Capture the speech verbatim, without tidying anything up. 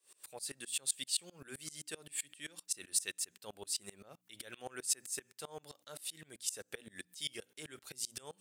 français de science-fiction, Le Visiteur du futur, c'est le sept septembre au cinéma. Également le sept septembre, un film qui s'appelle Le Tigre et le Président.